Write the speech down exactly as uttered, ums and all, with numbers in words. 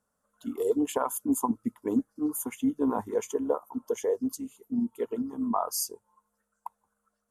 Die Eigenschaften von Pigmenten verschiedener Hersteller unterscheiden sich in geringem Maße.